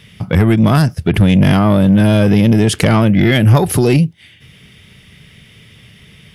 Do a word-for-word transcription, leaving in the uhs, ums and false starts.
every month between now and uh, the end of this calendar year, and hopefully